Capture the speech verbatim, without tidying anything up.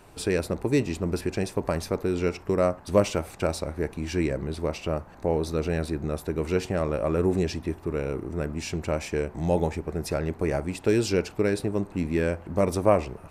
Chcę jasno powiedzieć, no bezpieczeństwo państwa to jest rzecz, która zwłaszcza w czasach, w jakich żyjemy, zwłaszcza po zdarzeniach z jedenastego września, ale, ale również i tych, które w najbliższym czasie mogą się potencjalnie pojawić, to jest rzecz, która jest niewątpliwie bardzo ważna.